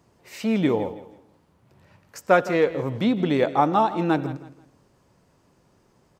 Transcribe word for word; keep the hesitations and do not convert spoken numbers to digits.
Филио. Кстати, в Библии она иногда